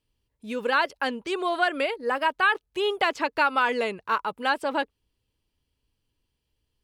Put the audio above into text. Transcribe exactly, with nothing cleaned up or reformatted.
युवराज अन्तिम ओवरमे लगातार तीनटा छक्का मारलनि आ अपना सभक